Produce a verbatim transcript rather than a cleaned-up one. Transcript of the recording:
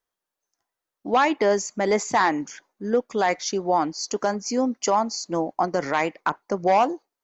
Why does Melisandre look like she wants to consume Jon Snow on the ride up the wall?